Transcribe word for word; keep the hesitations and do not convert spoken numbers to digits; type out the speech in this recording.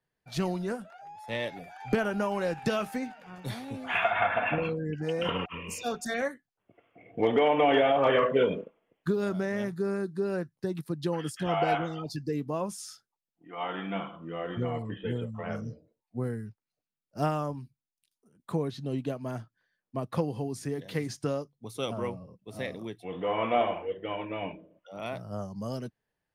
Junior, better known as Duffy. Hey, man. What's up, Terry? What's going on, y'all? How y'all feeling? Good, man. Good, good. Thank you for joining the Scumbag Lounge today, boss. You already know. You already know. I appreciate you for having me. Word. Um, of course, you know you got my my co-host here, yeah. K Stuck. What's up, bro? Uh, What's happening uh, with you? What's going on? What's going on? All right. Uh, my other